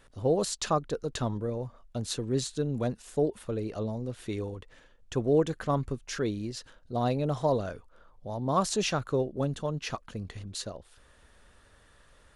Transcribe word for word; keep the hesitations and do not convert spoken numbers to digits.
The horse tugged at the tumbril, and Sir Risdon went thoughtfully along the field toward a clump of trees lying in a hollow, while Master Shackle went on chuckling to himself.